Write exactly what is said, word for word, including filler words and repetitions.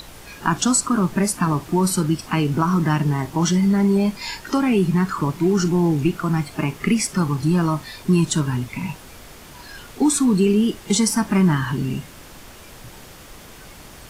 A čoskoro prestalo pôsobiť aj blahodárne požehnanie, ktoré ich nadchlo túžbou vykonať pre Kristovo dielo niečo veľké. Usúdili, že sa prenáhlili.